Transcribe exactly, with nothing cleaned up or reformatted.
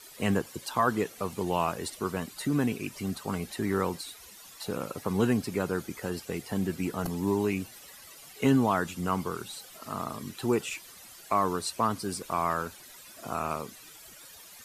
and that the target of the law is to prevent too many eighteen, twenty-two-year-olds to, from living together because they tend to be unruly in large numbers, um, to which our responses are, uh,